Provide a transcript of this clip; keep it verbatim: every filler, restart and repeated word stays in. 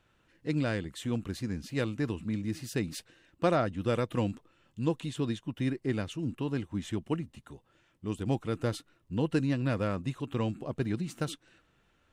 En la elección presidencial de dos mil dieciséis, para ayudar a Trump, no quiso discutir el asunto del juicio político. Los demócratas no tenían nada, dijo Trump a periodistas,